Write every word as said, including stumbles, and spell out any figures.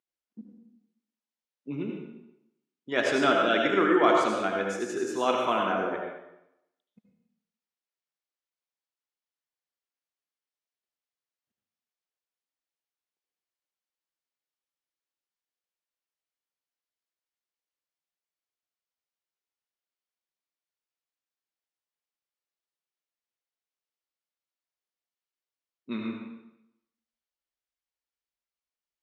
Mm-hmm. Yeah, so no, uh, give it a rewatch sometime. It's, it's, it's a lot of fun in that way. Mm-hmm.